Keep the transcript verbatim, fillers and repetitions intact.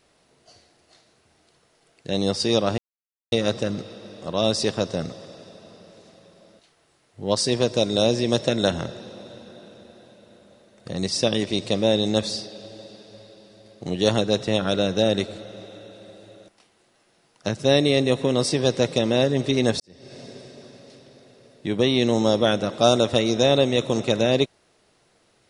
لأن يصير هيئة راسخة وصفة لازمة لها، يعني السعي في كمال النفس ومجاهدتها على ذلك. الثاني أن يكون صفة كمال في نفسه يبين ما بعد. قال: فإذا لم يكن كذلك